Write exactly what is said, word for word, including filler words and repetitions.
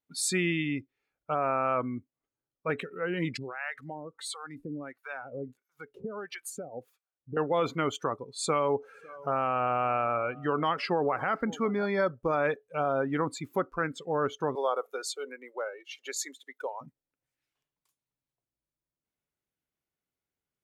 see um, like any drag marks or anything like that. Like the carriage itself, there was no struggle. So uh, you're not sure what happened to Amelia, but uh, you don't see footprints or a struggle out of this in any way. She just seems to be gone.